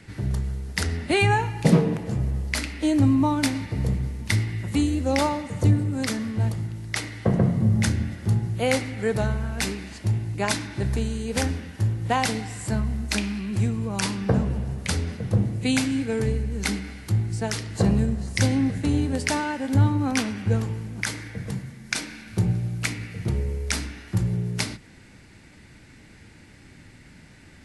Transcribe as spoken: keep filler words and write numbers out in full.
Fever in the morning, fever all through the night. Everybody's got the fever, that is something you all know. Fever isn't such a new thing, fever started long ago.